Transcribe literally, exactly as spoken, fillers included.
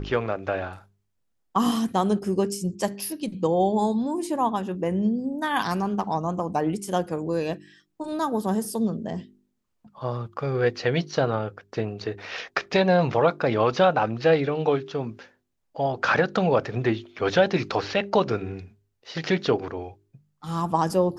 기억난다, 야. 아, 나는 그거 진짜 축이 너무 싫어가지고 맨날 안 한다고 안 한다고 난리치다 결국에 혼나고서 했었는데. 아, 그 왜 재밌잖아. 그때 이제, 그때는 뭐랄까, 여자, 남자 이런 걸 좀, 어, 가렸던 것 같아. 근데 여자애들이 더 셌거든. 실질적으로. 아, 맞아.